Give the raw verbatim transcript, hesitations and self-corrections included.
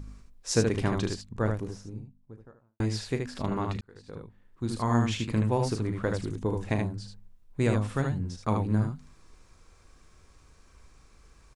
said the Countess breathlessly, with her eyes fixed on Monte Cristo, whose arm she convulsively pressed with both hands. "We are friends, are we not?"